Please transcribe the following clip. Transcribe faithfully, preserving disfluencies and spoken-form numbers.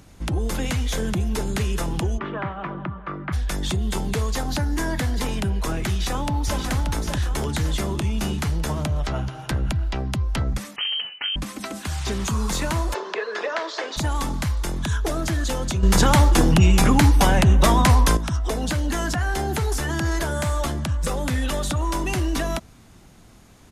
无非是名跟利放不下，心中有江山的人岂能快意潇洒？我只求与你共华发。剑出鞘，月亮谁笑？我只求今朝有你入怀抱。红尘客栈风似道，走雨落树鸣桥。